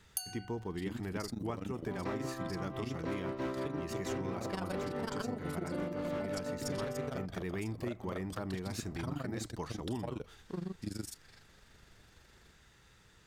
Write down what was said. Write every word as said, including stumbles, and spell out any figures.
Este tipo podría generar cuatro terabytes de datos al día, y es que solo las cámaras de coche se encargarán de transferir al sistema entre veinte y cuarenta megas de imágenes por segundo.